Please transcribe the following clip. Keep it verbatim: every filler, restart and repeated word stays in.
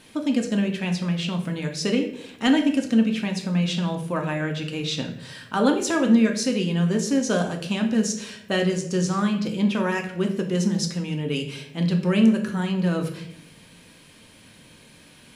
I think it's going to be transformational for New York City, and I think it's going to be transformational for higher education. Uh, let me start with New York City. You know, this is a, a campus that is designed to interact with the business community and to bring the kind of